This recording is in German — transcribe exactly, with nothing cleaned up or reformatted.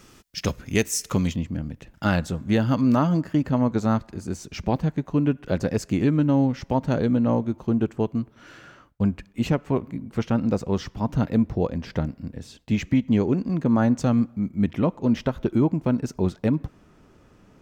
Stopp, jetzt komme ich nicht mehr mit. Also, wir haben nach dem Krieg, haben wir gesagt, es ist Sparta gegründet, also S G Ilmenau, Sparta Ilmenau gegründet worden. Und ich habe verstanden, dass aus Sparta Empor entstanden ist. Die spielten hier unten gemeinsam mit Lok und ich dachte, irgendwann ist aus Empor